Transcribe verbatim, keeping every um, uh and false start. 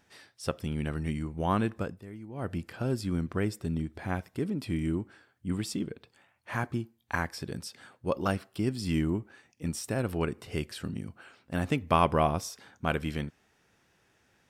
something you never knew you wanted, but there you are. Because you embrace the new path given to you, you receive it. Happy accidents, what life gives you instead of what it takes from you. And I think Bob Ross might have even